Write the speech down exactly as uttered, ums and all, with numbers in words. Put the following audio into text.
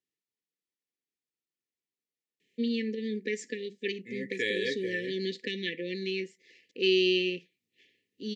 Comiéndome un pescado frito, un pescado Ok, ok. sudado, unos camarones, eh, y